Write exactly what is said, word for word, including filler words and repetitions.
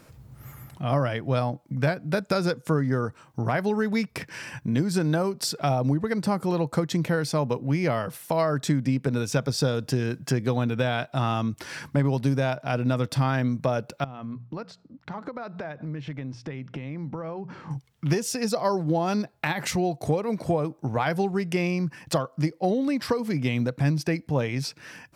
All right. Well, that, that does it for your rivalry week news and notes. Um, we were going to talk a little coaching carousel, but we are far too deep into this episode to, to go into that. Um, maybe we'll do that at another time, but um, let's talk about that Michigan State game, bro. This is our one actual quote unquote rivalry game. It's our, the only trophy game that Penn State plays.